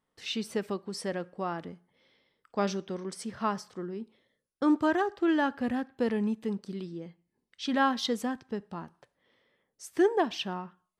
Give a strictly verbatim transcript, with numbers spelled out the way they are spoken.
și se făcuse răcoare. Cu ajutorul sihastrului, împăratul l-a cărat pe rănit în chilie și l-a așezat pe pat. Stând așa,